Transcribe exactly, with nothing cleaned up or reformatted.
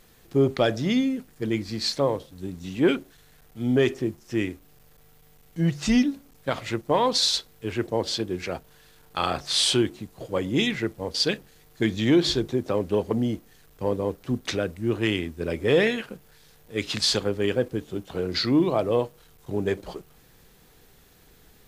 ne peut pas dire que l'existence de Dieu m'ait été utile, car je pense, et je pensais déjà à ceux qui croyaient, je pensais que Dieu s'était endormi pendant toute la durée de la guerre et qu'il se réveillerait peut-être un jour alors qu'on est